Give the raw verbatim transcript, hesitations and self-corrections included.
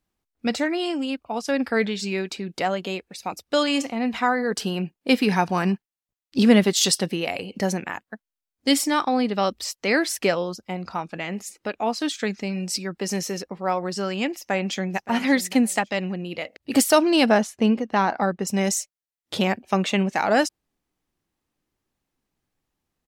Maternity leave also encourages you to delegate responsibilities and empower your team, if you have one, even if it's just a V A, it doesn't matter. This not only develops their skills and confidence, but also strengthens your business's overall resilience by ensuring that others can step in when needed. Because so many of us think that our business can't function without us.